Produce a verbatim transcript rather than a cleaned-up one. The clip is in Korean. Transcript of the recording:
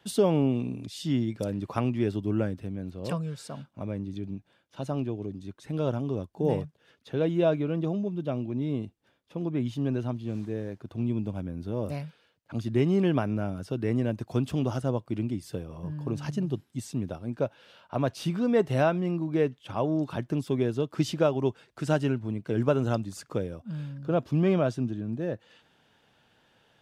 율성 씨가 이제 광주에서 논란이 되면서 정율성 아마 이제 좀 사상적으로 이제 생각을 한 것 같고 네. 제가 이해하기로는 이제 홍범도 장군이 천구백이십 년대 삼십 년대 그 독립운동하면서 네. 당시 레닌을 만나서 레닌한테 권총도 하사받고 이런 게 있어요. 음. 그런 사진도 있습니다. 그러니까 아마 지금의 대한민국의 좌우 갈등 속에서 그 시각으로 그 사진을 보니까 열받은 사람도 있을 거예요. 음. 그러나 분명히 말씀드리는데